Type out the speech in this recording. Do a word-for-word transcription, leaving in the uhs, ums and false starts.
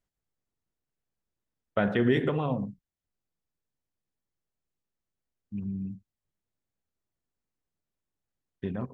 Bà chưa biết đúng không? Ừ. Thì nó